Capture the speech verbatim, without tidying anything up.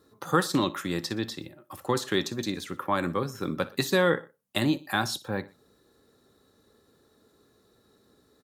personal creativity. Of course, creativity is required in both of them, but is there any aspect